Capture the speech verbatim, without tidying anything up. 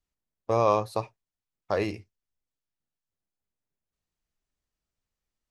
اه، صح. حقيقي.